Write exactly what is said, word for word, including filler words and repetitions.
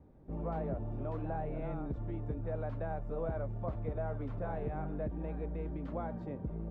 Fire, no lie in the streets until I die, so how the fuck it I retire? I'm that nigga they be watching.